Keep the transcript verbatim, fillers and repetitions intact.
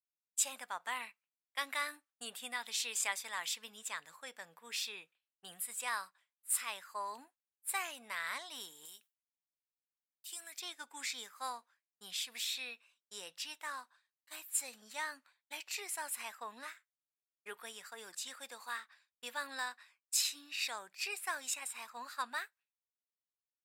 亲爱的宝贝儿，刚刚你听到的是小雪老师为你讲的绘本故事，名字叫《彩虹在哪里》。听了这个故事以后，你是不是也知道该怎样来制造彩虹啦？如果以后有机会的话，别忘了亲手制造一下彩虹好吗？